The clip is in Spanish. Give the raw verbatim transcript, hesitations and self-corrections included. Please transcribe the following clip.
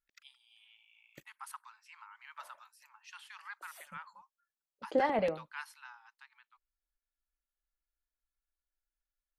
y te pasa por encima. A mí me pasa por encima. Yo soy re perfil bajo hasta claro. que me tocas la... Hasta que me tocas.